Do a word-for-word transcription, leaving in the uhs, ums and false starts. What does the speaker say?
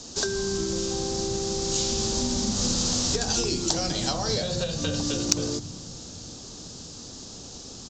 Yeah, hey, Johnny, how are you?